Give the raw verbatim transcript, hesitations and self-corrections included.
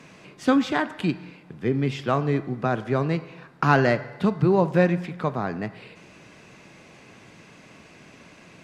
Sąsiadki wymyślonej, ubarwionej, ale to było weryfikowalne.